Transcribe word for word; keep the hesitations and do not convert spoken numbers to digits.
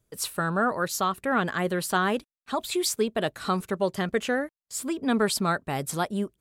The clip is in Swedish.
It's firmer or softer on either side, helps you sleep at a comfortable temperature. Sleep Number smart beds let you